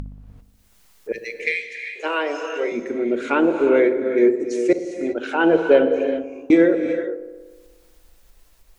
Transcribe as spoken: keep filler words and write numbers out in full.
Dedicated time where you can be mechanech, where it's fit to be mechanech them here.